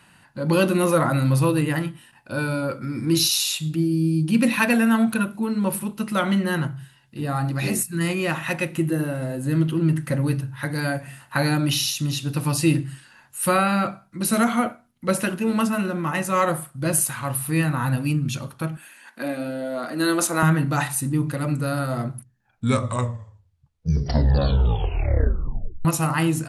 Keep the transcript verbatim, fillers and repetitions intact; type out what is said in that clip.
بغض النظر عن المصادر يعني. آه، مش بيجيب الحاجة اللي انا ممكن اكون المفروض تطلع مني انا. يعني مم. بحس ان هي حاجة كده زي ما تقول متكروتة، حاجة حاجة مش مش بتفاصيل. فبصراحة بستخدمه مثلا لما عايز اعرف بس حرفيا عناوين مش اكتر. آه ان انا مثلا اعمل بحث بيه والكلام ده. لا. مثلا عايز